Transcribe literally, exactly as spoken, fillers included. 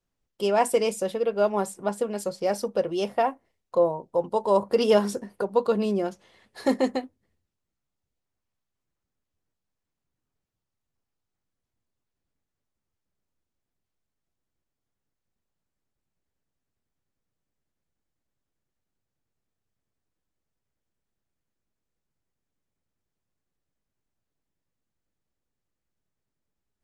que va a ser eso. Yo creo que vamos a- va a ser una sociedad súper vieja con, con pocos críos, con pocos niños.